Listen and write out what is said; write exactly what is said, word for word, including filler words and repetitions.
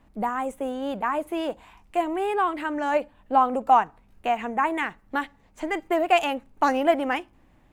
ได้สิได้สิแกไม่ลองทำเลยลองดูก่อนแกทำได้น่ะมาฉันจะติวให้แกเองตอนนี้เลยดีไหม